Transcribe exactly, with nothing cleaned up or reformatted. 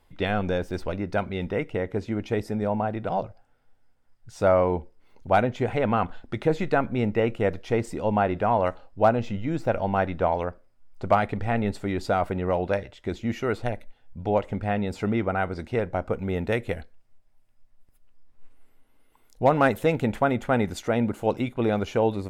Down, there's this, well, you dumped me in daycare because you were chasing the almighty dollar. So why don't you, hey mom, because you dumped me in daycare to chase the almighty dollar, why don't you use that almighty dollar to buy companions for yourself in your old age? Because you sure as heck bought companions for me when I was a kid by putting me in daycare. One might think in twenty twenty the strain would fall equally on the shoulders